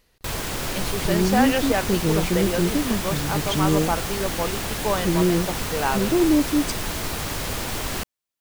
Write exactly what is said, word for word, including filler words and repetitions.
En su ensayos y artículos periodísticos ha tomado partido político en momentos clave.